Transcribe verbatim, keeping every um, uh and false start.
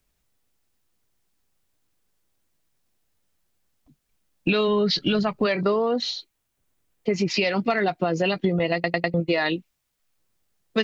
Los, los acuerdos que se hicieron para la paz de la Primera Guerra Mundial